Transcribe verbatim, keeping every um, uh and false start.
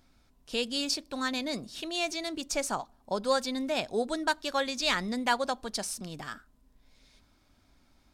개기일식 동안에는 희미해지는 빛에서 어두워지는데 오 분밖에 걸리지 않는다고 덧붙였습니다.